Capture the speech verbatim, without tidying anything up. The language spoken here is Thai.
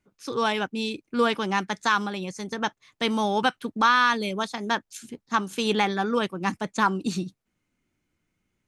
รวยแบบมีรวยกว่างานประจำอะไรเงี้ยฉันจะแบบไปโม้แบบทุกบ้านเลยว่าฉันแบบทำฟรีแลนซ์แล้วรวยกว่างานประจำอีก